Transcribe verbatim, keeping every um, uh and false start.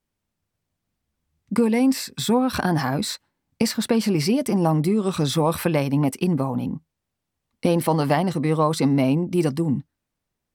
Guerlain's Zorg aan Huis is gespecialiseerd in langdurige zorgverlening met inwoning. Een van de weinige bureaus in Maine die dat doen.